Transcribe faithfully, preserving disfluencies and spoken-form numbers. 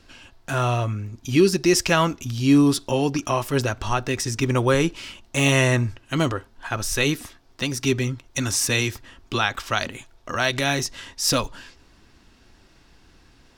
Um, use the discount, use all the offers that Poddex is giving away. And remember, have a safe Thanksgiving and a safe Black Friday. All right, guys. So